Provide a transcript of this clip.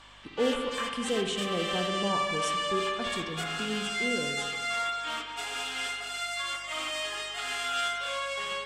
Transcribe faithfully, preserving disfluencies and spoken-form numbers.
The awful accusation made by the Marquis had been uttered in the Dean's ears.